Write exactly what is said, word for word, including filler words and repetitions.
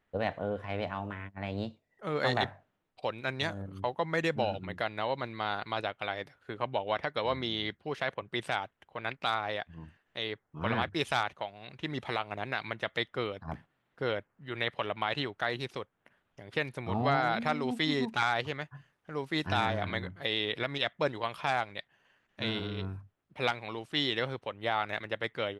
หรือแบบเออใครไปเอามาอะไรอย่างนี้เออไอไอต้องแบบผลอันเออเนี้ยเขาก็ไม่ได้อืมอืมบอกเหมือนกันนะว่ามันมามาจากอะไรแต่คือเขาบอกว่าถ้าเกิดว่ามีผู้ใช้ผลปีศาจคนนั้นตายอ่ะอืมไอผลไม้ปีศาจของที่มีพลังอันนั้นอ่ะมันจะไปเกิดครับเกิดอยู่ในผลไม้ที่อยู่ใกล้ที่สุดอย่างเช่นสมมอ๋อติว่าถ้าลูฟี่ตายใช่ไหมถ้าลูฟี่อ่าตายอ่ะมันไอแล้วมีแอปเปิลอยู่ข้างๆเนี่ยไออ่าอ่าพลังของลูฟี่ก็คือผลยางเนี่ยมันจะไปเกิด